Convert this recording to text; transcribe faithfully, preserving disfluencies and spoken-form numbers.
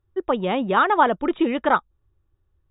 பையன் யானை வாலை புடிச்சு இழுக்கிறான்.